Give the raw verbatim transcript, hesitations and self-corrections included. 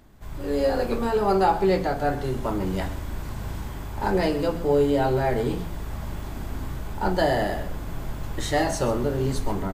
அதுக்கு மேலே வந்து அப்பீலேட் அத்தாரிட்டி இருப்பாங்க இல்லையா, அங்கே இங்கே போய் அல்லாடி அந்த ஷேர்ஸை வந்து ரிலீஸ் பண்ணுறாங்க.